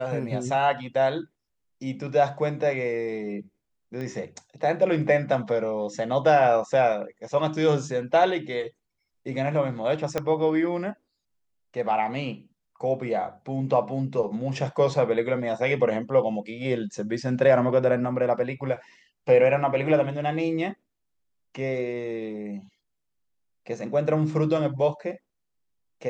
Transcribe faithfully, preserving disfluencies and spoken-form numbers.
de Ujú. Miyazaki y tal, y tú te das cuenta que, tú dices, esta gente lo intentan, pero se nota, o sea, que son estudios occidentales y que, y que no es lo mismo. De hecho, hace poco vi una que para mí copia punto a punto muchas cosas de películas de Miyazaki, por ejemplo, como Kiki, el servicio de entrega, no me acuerdo el nombre de la película, pero era una película también de una niña que, que se encuentra un fruto en el bosque que